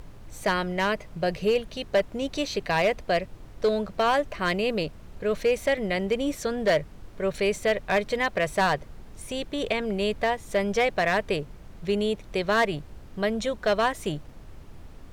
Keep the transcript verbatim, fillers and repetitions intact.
सामनाथ बघेल की पत्नी की शिकायत पर तोंगपाल थाने में प्रोफेसर नंदिनी सुंदर, प्रोफेसर अर्चना प्रसाद, सीपीएम नेता संजय पराते, विनीत तिवारी, मंजू कवासी,